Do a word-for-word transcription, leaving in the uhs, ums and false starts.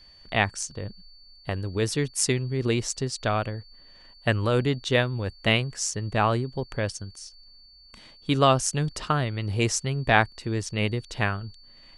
accident, and the wizard soon released his daughter and loaded Jem with thanks and valuable presents. He lost no time in hastening back to his native town